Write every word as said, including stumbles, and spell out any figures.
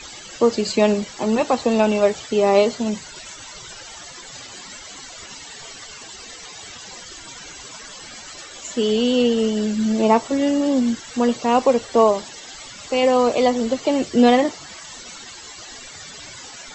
posición. A mí me pasó en la universidad eso. Sí, era full molestada por todo. Pero el asunto es que no era